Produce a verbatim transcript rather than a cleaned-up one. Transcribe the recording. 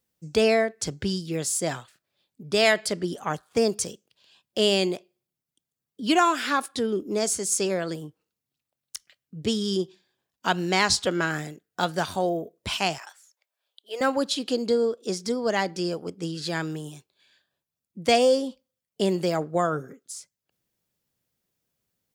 Dare to be yourself. Dare to be authentic. And you don't have to necessarily be a mastermind of the whole path. You know what you can do is do what I did with these young men. They, in their words,